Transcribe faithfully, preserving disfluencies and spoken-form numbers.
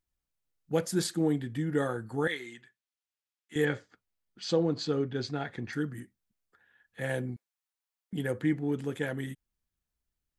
what's this going to do to our grade if so-and-so does not contribute? And, you know, people would look at me